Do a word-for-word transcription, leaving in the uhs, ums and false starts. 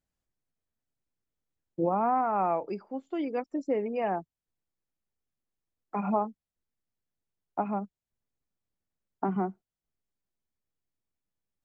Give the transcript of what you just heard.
Wow, y justo llegaste ese día. Ajá, ajá, ajá.